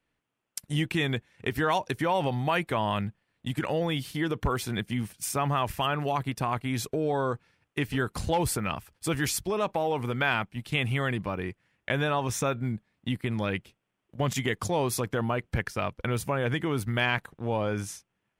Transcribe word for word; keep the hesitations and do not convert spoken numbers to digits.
you can, if you're all, if you all have a mic on, you can only hear the person if you somehow find walkie-talkies or if you're close enough. So if you're split up all over the map, you can't hear anybody. And then all of a sudden, you can, like, once you get close, like, their mic picks up. And it was funny. I think it was Mac was